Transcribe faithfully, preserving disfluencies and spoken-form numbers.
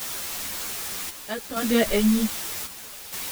Etɔ ɖe enyi.